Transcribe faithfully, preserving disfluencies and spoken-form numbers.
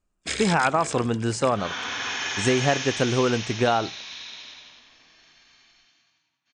فيها عناصر من ديسونر زي هرجة اللي هو الانتقال